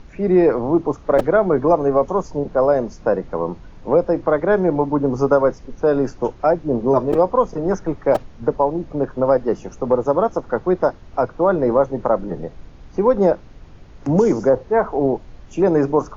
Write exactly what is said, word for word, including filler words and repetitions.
В эфире выпуск программы «Главный вопрос» с Николаем Стариковым. В этой программе мы будем задавать специалисту один главный вопрос и несколько дополнительных наводящих, чтобы разобраться в какой-то актуальной и важной проблеме. Сегодня мы в гостях у члена Изборского